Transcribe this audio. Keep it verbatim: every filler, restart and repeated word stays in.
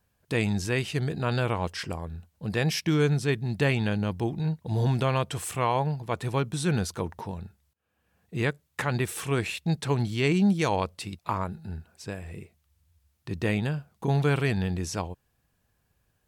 den sich miteinander ratschlagen. Und dann stüren sie den Däner nach Boten, um ihm dann zu fragen, was er wohl besonders gut kann. Er kann die Früchten ton jeden Jahrtied ernten, sagt er. Die Däner gingen wir rein in die Sau.